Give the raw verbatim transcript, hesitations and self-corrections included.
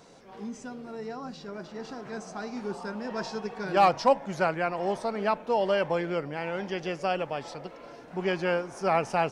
İnsanlara yavaş yavaş yaşarken saygı göstermeye başladık galiba. Ya çok güzel yani Oğuzhan'ın yaptığı olaya bayılıyorum. Yani önce cezayla başladık. Bu gece ser